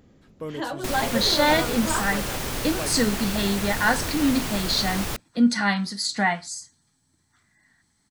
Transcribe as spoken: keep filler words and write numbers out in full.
were shared insight into behaviour as communication in times of stress.